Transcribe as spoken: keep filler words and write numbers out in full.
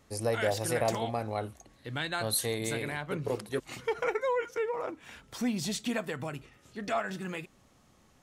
Es la idea, es hacer algo manual. It might not, no sé, it's not gonna happen. Yo... I don't know what to say, hold on. Please, just get up there, buddy. Your daughter's gonna make it.